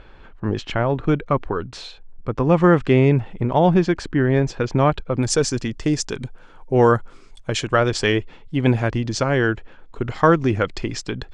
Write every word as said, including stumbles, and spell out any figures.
from his childhood upwards. But the lover of gain, in all his experience, has not of necessity tasted, or, I should rather say, even had he desired, could hardly have tasted,